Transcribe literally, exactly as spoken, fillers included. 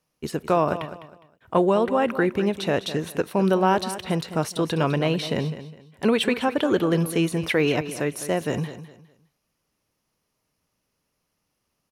of God, a worldwide grouping of churches that form the largest Pentecostal denomination, and which we covered a little in Season three, Episode seven.